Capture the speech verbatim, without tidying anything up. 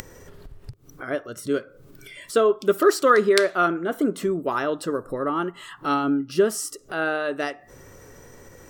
All right, let's do it. So the first story here, um, nothing too wild to report on, um, just uh, that